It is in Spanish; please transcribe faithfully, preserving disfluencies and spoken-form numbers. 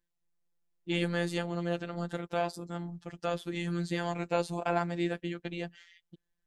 Y ellos me decían, bueno, mira, tenemos este retazo, tenemos este retazo, y ellos me enseñaban retazos a la medida que yo quería.